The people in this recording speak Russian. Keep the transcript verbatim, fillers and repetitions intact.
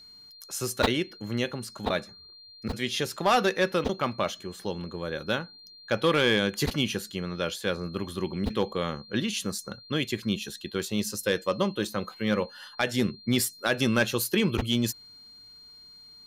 состоит в неком скваде. На Твиче сквады — это, ну, компашки, условно говоря, да? Которые технически именно даже связаны друг с другом, не только личностно, но и технически. То есть они состоят в одном, то есть там, к примеру, один, не, один начал стрим, другие не